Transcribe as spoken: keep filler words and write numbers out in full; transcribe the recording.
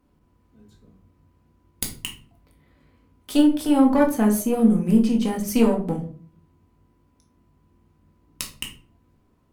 Let's go. Kínkín ọgọ́ta sí ọ̀nà méjì já sí ọgbọ̀n.